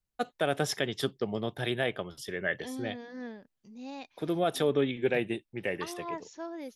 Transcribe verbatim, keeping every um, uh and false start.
だったら確かにちょっと物足りないかもしれないでうすね。んうん。ね。子供はちょうどいいぐらいで、みたいでしたけああ、ど。そうです